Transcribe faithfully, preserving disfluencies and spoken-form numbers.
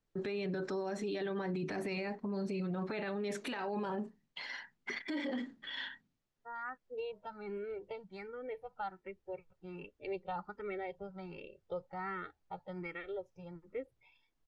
pidiendo todo así a lo maldita sea, como si uno fuera un esclavo más. Ah, sí, también te entiendo en esa parte porque en mi trabajo también a veces me toca atender a los clientes